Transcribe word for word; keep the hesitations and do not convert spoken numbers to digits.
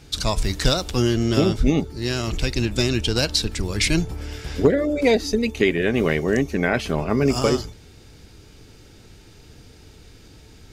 coffee cup and uh, mm-hmm. yeah, taking advantage of that situation. Where are we uh, syndicated anyway? We're international. How many places? Uh,